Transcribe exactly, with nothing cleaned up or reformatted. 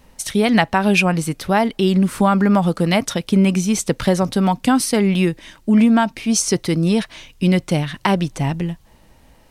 Triel n'a pas rejoint les étoiles et il nous faut humblement reconnaître qu'il n'existe présentement qu'un seul lieu où l'humain puisse se tenir, une terre habitable.